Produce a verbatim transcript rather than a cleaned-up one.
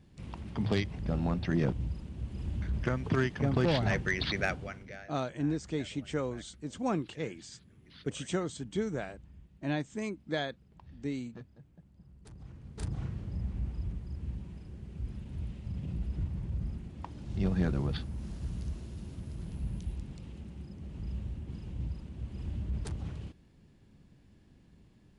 Complete. Gun one three up. Gun three complete. Sniper, you see that one guy? Uh, in this case, she chose, it's one case, but she chose to do that. And I think that the... You'll hear the whistle.